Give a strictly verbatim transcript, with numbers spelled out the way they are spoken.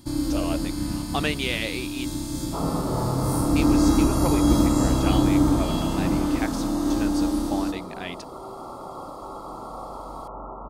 So I think, I mean, yeah, it, it was it was probably a good thing for Adali and Cohen, or maybe Cax in terms of finding a